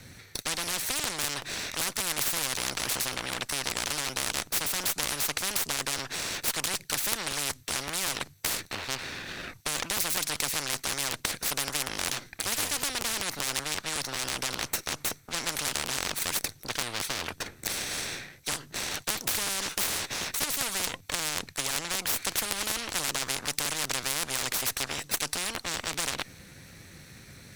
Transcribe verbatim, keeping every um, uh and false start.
I den här filmen, antingen i serien kanske som de gjorde tidigare, någon del, så fanns det en sekvens där de ska dricka fem liter mjölk. Mm-hmm. Och de som först dricker fem liter mjölk, så den vinner. Jag tänkte att det här är utmaning, vi, vi utmanar dem att, att vem klarar det här först. Det kan ju vara farligt. Ja, och äh, sen får vi äh, järnvägsstationen, eller där vi, vi tar reda vid, vi har liksom skrivit statyn och, och börjar.